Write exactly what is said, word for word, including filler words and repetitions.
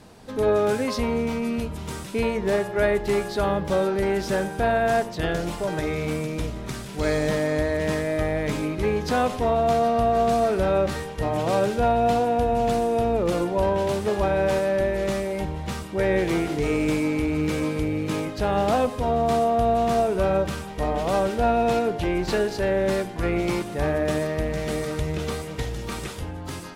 Polisi, he the great example is and pattern for me. Where he leads I follow, follow all the way. Where he leads I follow, follow Jesus every day.